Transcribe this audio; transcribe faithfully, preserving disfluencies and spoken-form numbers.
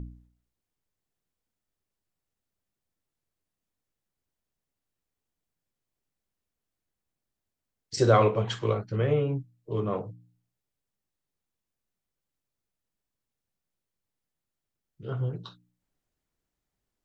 Você dá aula particular também, ou não? Uhum.